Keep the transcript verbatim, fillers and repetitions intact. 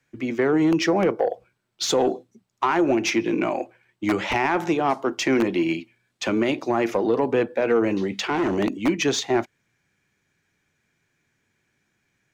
be very enjoyable. So I want you to know you have the opportunity to make life a little bit better in retirement. You just have